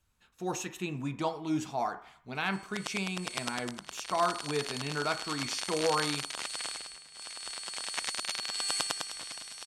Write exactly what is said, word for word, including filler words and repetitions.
four sixteen, we don't lose heart. When I'm preaching and I start with an introductory story,